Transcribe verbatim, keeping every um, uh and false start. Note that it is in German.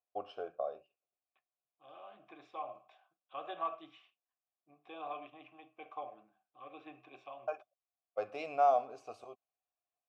Rotscheltweich. Ah, interessant. Ja, den hatte ich, den habe ich nicht mitbekommen. Ah, das ist interessant. Bei den Namen ist das so,